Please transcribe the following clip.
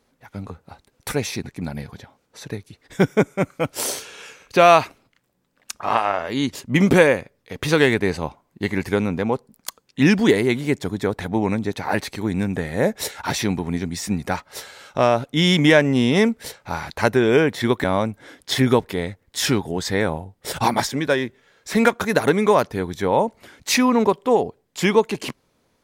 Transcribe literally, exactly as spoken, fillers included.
약간 그 아, 트래쉬 느낌 나네요, 그죠? 쓰레기. 자, 아, 이 민폐 피서객에 대해서 얘기를 드렸는데 뭐 일부의 얘기겠죠, 그죠? 대부분은 이제 잘 지키고 있는데 아쉬운 부분이 좀 있습니다. 아, 이미아님, 아, 다들 즐겁게 즐겁게 치우고 오세요. 아, 맞습니다. 이 생각하기 나름인 것 같아요, 그죠? 치우는 것도 즐겁게 기